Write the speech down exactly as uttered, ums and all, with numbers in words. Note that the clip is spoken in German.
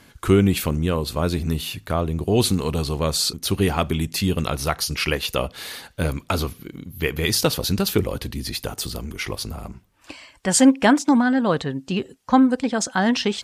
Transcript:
König von mir aus, weiß ich nicht, Karl den Großen oder sowas, zu rehabilitieren als Sachsenschlächter. Ähm, also wer, wer ist das? Was sind das für Leute, die sich da zusammengeschlossen haben? Das sind ganz normale Leute, die kommen wirklich aus allen Schichten.